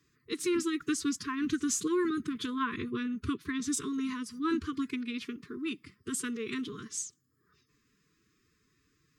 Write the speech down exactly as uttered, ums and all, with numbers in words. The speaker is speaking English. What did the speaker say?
It seems like this was timed to the slower month of July, when Pope Francis only has one public engagement per week, the Sunday Angelus.